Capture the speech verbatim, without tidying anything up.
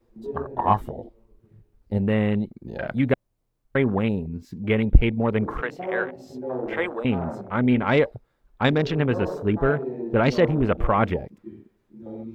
are awful. And then yeah. you got Trey Waynes getting paid more than Chris Harris. Trey Waynes, I mean, I I mentioned him as a sleeper, but I said he was a project.